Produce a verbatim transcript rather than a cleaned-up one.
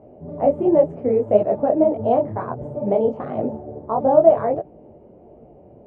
I've seen this crew save equipment and crops many times. Although they aren't